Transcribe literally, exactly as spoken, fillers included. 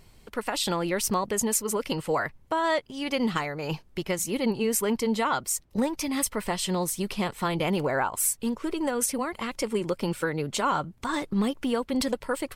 The professional your small business was looking for. But you didn't hire me because you didn't use LinkedIn Jobs. LinkedIn has professionals you can't find anywhere else, including those who aren't actively looking for a new job, but might be open to the perfect